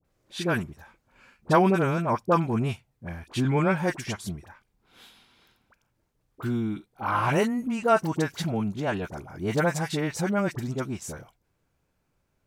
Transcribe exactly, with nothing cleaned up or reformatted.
시간입니다. 자, 오늘은 어떤 분이 질문을 해주셨습니다. 그 알앤비가 도대체 뭔지 알려달라. 예전에 사실 설명을 드린 적이 있어요.